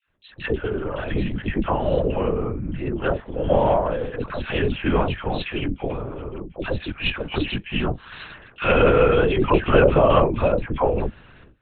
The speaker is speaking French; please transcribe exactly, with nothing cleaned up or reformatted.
C'était de aller exécuter tes parents, euh, et bref, pour moi, être conseillé là-dessus, hein, tu vas en série pour, euh, pour passer sous les chaînes, si je puis dire. Euh, et quand tu l'as pas, bah, tes parents